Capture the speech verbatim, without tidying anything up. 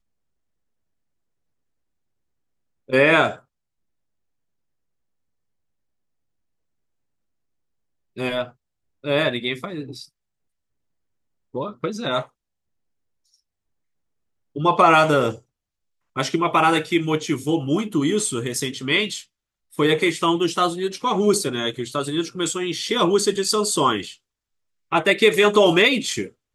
É, é, é, ninguém faz isso. Pô, pois é. Uma parada, acho que uma parada que motivou muito isso recentemente foi a questão dos Estados Unidos com a Rússia, né? Que os Estados Unidos começou a encher a Rússia de sanções. Até que, eventualmente,